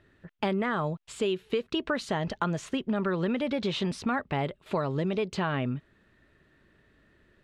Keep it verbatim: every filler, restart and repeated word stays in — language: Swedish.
And now, save fifty percent on the Sleep Number limited edition smart bed for a limited time.